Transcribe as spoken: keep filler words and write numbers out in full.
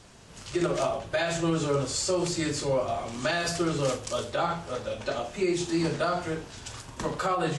get a, a bachelor's or an associate's or a master's or a, doc, a, a, a P H D, a doctorate from college.